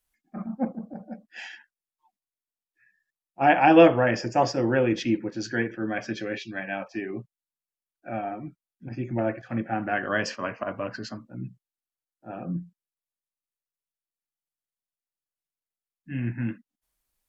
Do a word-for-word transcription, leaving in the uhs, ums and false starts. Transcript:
I, I love rice. It's also really cheap, which is great for my situation right now too. Um, if you can buy like a twenty pound bag of rice for like five bucks or something. Um, hmm